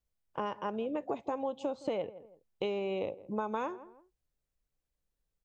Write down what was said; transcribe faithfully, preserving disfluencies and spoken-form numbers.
A, a mí me cuesta mucho ser eh, mamá